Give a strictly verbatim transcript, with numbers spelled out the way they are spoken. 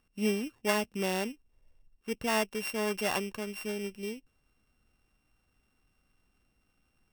"You, white man," replied the soldier unconcernedly.